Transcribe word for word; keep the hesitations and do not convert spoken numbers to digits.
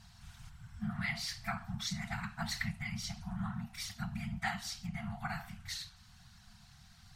Només cal considerar els criteris econòmics, ambientals i demogràfics.